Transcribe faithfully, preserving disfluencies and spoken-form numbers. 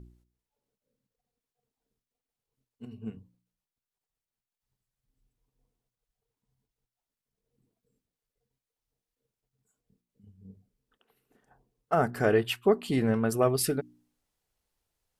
Mhm. Ah, cara, é tipo aqui, né? Mas lá você ganha